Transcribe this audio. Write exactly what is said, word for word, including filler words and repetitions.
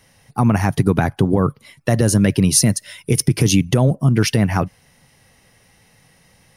I'm going to have to go back to work. That doesn't make any sense. It's because you don't understand how